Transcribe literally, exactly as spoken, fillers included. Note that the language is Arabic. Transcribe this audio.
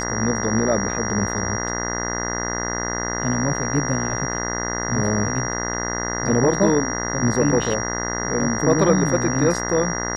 نفضل نلعب لحد ما نفرهد. انا موافق جدا على فكره، موافق اه جدا. انا برضو نظبطها. نظبطها الفترة اللي فاتت دي يا اسطى.